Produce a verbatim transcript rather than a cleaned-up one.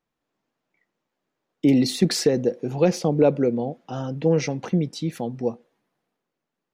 Il succède vraisemblablement à un donjon primitif en bois.